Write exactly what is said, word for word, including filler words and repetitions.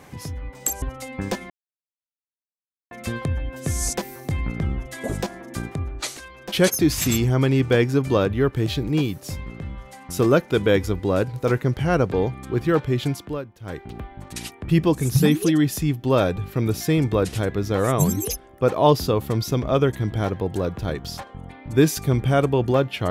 Check to see how many bags of blood your patient needs. Select the bags of blood that are compatible with your patient's blood type. People can safely receive blood from the same blood type as our own, but also from some other compatible blood types. This compatible blood chart